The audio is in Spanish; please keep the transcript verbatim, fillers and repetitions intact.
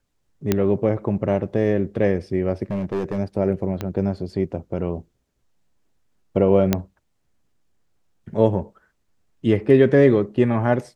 Y luego puedes comprarte el tres y básicamente ya tienes toda la información que necesitas, pero, pero bueno, ojo. Y es que yo te digo, Kingdom Hearts